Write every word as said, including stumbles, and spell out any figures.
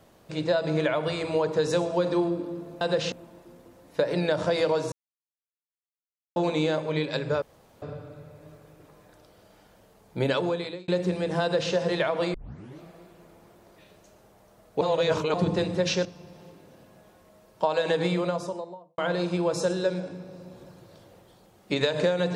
كتابه العظيم وتزودوا هذا الشيء فإن خير الزاد يا أولي الألباب. من أول ليلة من هذا الشهر العظيم والرياضة تنتشر. قال نبينا صلى الله عليه وسلم: إذا كانت